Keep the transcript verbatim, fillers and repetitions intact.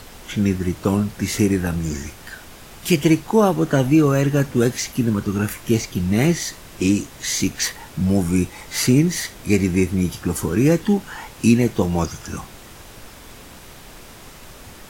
συνειδητών της Irida Music. Κεντρικό από τα δύο έργα του έξι κινηματογραφικές σκηνές ή Six Movie Scenes για τη διεθνή κυκλοφορία του είναι το ομότιτλο.